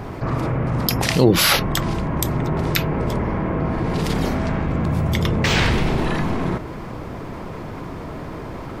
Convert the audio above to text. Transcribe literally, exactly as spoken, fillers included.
Oof.